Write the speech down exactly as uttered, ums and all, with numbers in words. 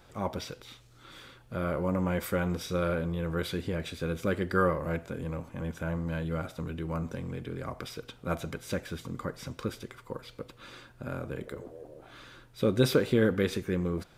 opposites. Uh, one of my friends uh, in university, he actually said it's like a girl, right? That, you know, anytime uh, you ask them to do one thing, they do the opposite. That's a bit sexist and quite simplistic, of course, but uh, there you go. So this right here basically moves